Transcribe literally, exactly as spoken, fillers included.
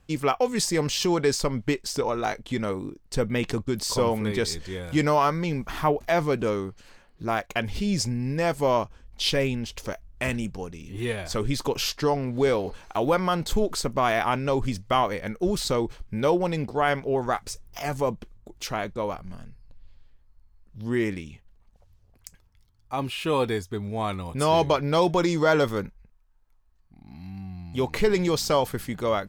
like, obviously I'm sure there's some bits that are like, you know, to make a good song and just, yeah. you know what I mean? However though, like, and he's never changed for anybody. Yeah. So he's got strong will. And when man talks about it, I know he's about it. And also, no one in grime or raps ever try to go at man. Really. I'm sure there's been one or no, two. No, but nobody relevant. Mm. You're killing yourself if you go at